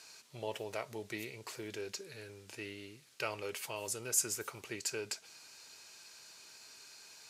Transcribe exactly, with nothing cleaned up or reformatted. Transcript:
model that will be included in the download files, and this is the completed